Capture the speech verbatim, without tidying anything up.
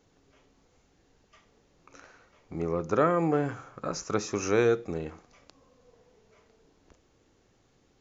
мелодрамы остросюжетные